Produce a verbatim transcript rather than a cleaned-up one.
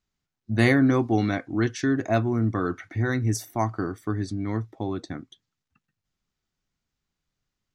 There Noble met Richard Evelyn Byrd preparing his Fokker for his North Pole attempt.